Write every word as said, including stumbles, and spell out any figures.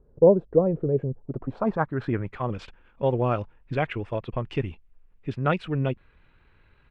All this dry information with the precise accuracy of an economist, all the while his actual thoughts upon Kitty. His nights were night...